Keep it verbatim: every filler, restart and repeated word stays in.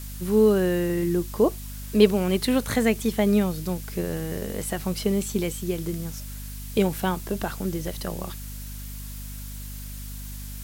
nouveaux euh, locaux. Mais bon, on est toujours très actifs à Nyons, donc euh, ça fonctionne aussi, la Cigale de Nyons. Et on fait un peu, par contre, des after-work.